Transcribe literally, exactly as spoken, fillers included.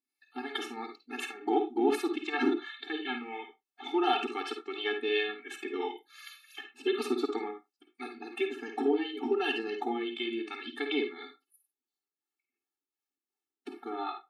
あなんかそのなんですかね、ゴゴースト的なあのホラーとかはちょっと苦手なんですけど、それこそちょっと、まあ、な, なんていうんですかね、怖いホラーじゃない怖い系でいうとイカゲームとか